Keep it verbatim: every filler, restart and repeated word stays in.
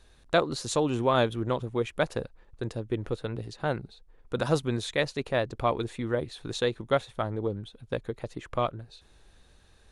Doubtless the soldiers' wives would not have wished better than to have been put under his hands, but the husbands scarcely cared to part with a few race for the sake of gratifying the whims of their coquettish partners.